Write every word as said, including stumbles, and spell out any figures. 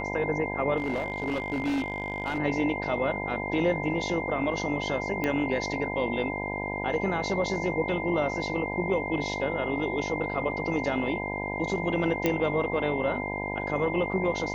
রাস্তাঘাটে যে খাবারগুলো সেগুলো খুবই আনহাইজেনিক খাবার, আর তেলের জিনিসের উপর আমারও সমস্যা আছে, যেমন গ্যাস্ট্রিকের প্রবলেম। আর এখানে আশেপাশে যে হোটেলগুলো আছে সেগুলো খুবই অপরিষ্কার, আর ওইসবের খাবার তো তুমি জানোই, প্রচুর পরিমাণে তেল ব্যবহার করে ওরা, আর খাবারগুলো খুবই অস্বাস্থ্য।